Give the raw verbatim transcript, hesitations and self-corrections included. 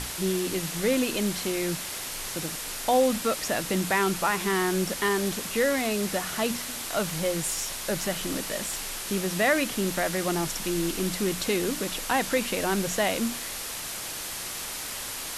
He is really into sort of old books that have been bound by hand, and during the height of his obsession with this, he was very keen for everyone else to be into it too, which I appreciate. I'm the same.